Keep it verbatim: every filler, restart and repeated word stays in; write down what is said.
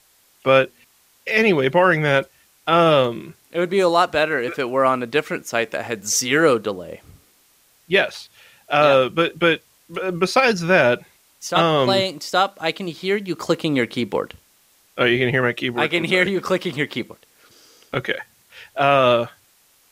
But anyway, barring that, um, it would be a lot better if it were on a different site that had zero delay. Yes, uh, yeah. but but besides that, stop um, playing. Stop! I can hear you clicking your keyboard. Oh, you can hear my keyboard. I can hear you clicking your keyboard. Okay. Uh,